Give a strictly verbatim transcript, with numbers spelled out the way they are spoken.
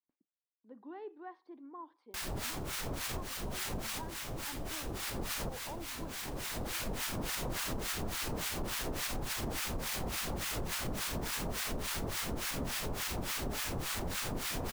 The grey-breasted martin,